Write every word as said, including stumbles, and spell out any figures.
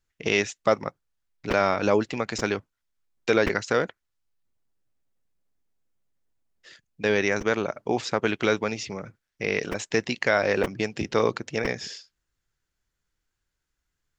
Es Batman, la, la última que salió. ¿Te la llegaste a ver? Deberías verla. Uf, esa película es buenísima. Eh, la estética, el ambiente y todo que tiene es